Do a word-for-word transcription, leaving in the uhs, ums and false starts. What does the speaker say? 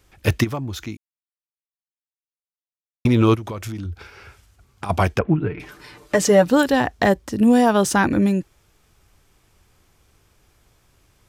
at det var måske egentlig noget, du godt ville arbejde dig ud af? Altså, jeg ved da, at nu har jeg været sammen med min